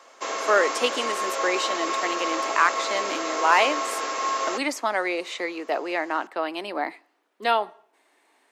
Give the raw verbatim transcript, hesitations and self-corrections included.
for taking this inspiration and turning it into action in your lives. And we just want to reassure you that we are not going anywhere. No.